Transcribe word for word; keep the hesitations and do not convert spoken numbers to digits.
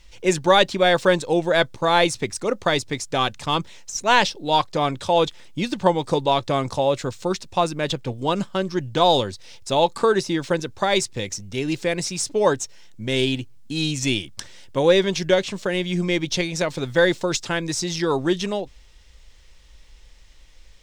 is brought to you by our friends over at PrizePicks. Go to prizepicks.com slash LockedOnCollege. Use the promo code LockedOnCollege for a first deposit match up to one hundred dollars. It's all courtesy of your friends at PrizePicks, daily fantasy sports made easy. By way of introduction, for any of you who may be checking us out for the very first time, this is your original